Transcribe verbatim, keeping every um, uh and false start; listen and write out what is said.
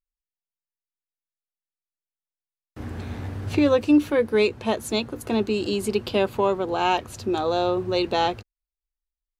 If you're looking for a great pet snake that's going to be easy to care for, relaxed, mellow, laid back,